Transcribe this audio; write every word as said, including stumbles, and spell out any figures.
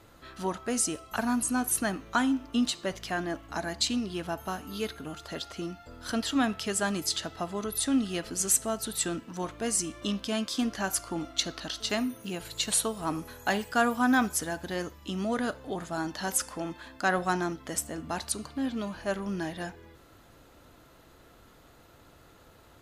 որպեսզի առանձնացնեմ այն, ինչ պետք է անել առաջին եւ ապա երկրորդ հերթին։ Խնդրում եմ քեզանից չափավորություն եւ զսպվածություն, որպեսզի իմ կյանքի ընթացքում չթրջեմ եւ չսողամ, այլ կարողանամ ծրագրել իմ օրը օրվա ընթացքում, կարողանամ տեսնել բարձունքներն ու հեռուները։